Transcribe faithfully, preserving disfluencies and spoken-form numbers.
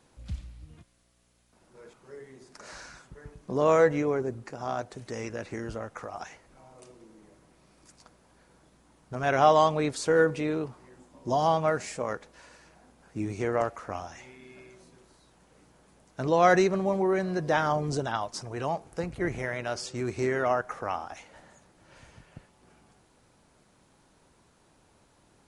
Lord, you are the God today that hears our cry. No matter how long we've served you, long or short, you hear our cry. And Lord, even when we're in the downs and outs and we don't think you're hearing us, you hear our cry.